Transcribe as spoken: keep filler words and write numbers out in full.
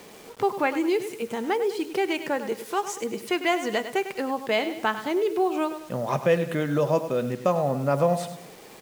Pourquoi Linux est un magnifique cas d'école des forces et des faiblesses de la tech européenne par Rémi Bourgeot. Et on rappelle que l'Europe n'est pas en avance